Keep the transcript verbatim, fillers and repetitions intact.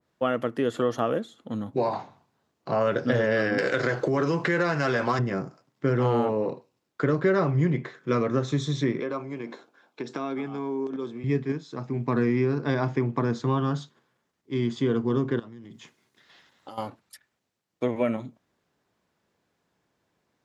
jugar el partido? ¿Se lo sabes o no? Wow. A ver, no, eh, no. recuerdo que era en Alemania, pero ah. creo que era en Múnich, la verdad, sí, sí, sí, era en Múnich, que estaba viendo ah. los billetes hace un par de días, eh, hace un par de semanas, y sí, recuerdo que era en Múnich. Ah, pues bueno.